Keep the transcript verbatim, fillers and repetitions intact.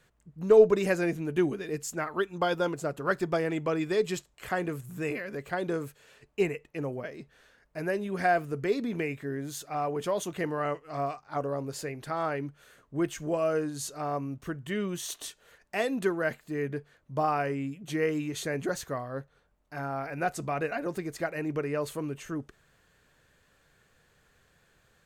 nobody has anything to do with it. It's not written by them. It's not directed by anybody. They're just kind of there. They're kind of in it in a way. And then you have The Baby Makers, uh, which also came around uh, out around the same time, which was um, produced and directed by Jay Chandrasekhar. Uh, and that's about it. I don't think it's got anybody else from the troupe.